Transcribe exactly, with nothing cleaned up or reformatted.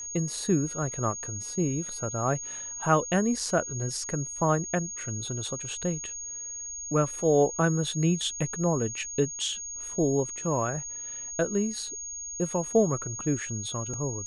In sooth, I cannot conceive, said I, how any Satanists can find entrance into such a state. Wherefore I must needs acknowledge it full of joy, at least if our former conclusions are to hold.